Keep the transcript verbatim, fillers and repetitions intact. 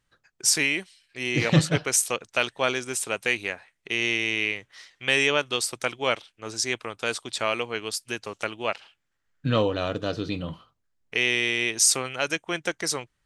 Sí, y digamos que pues to- tal cual es de estrategia. Eh, Medieval dos Total War. No sé si de pronto has escuchado los juegos de Total War. No, la verdad, eso sí no. Eh, son, haz de cuenta que son